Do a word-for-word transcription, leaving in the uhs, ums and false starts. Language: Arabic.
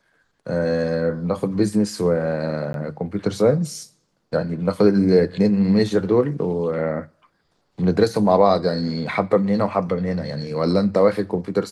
آه بناخد بيزنس وكمبيوتر ساينس. يعني بناخد الاتنين ميجر دول وبندرسهم مع بعض، يعني حبة من هنا وحبة من هنا يعني. ولا انت واخد كمبيوتر